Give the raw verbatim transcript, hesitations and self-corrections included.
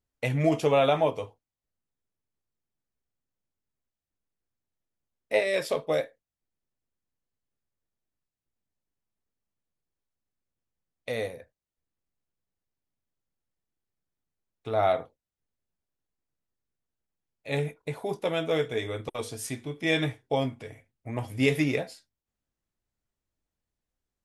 Es mucho para la moto. Eso pues, eh, claro. Es, es justamente lo que te digo. Entonces, si tú tienes, ponte, unos diez días,